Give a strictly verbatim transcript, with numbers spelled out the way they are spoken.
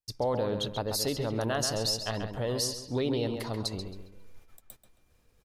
is bordered by the city of Manassas and Prince William County.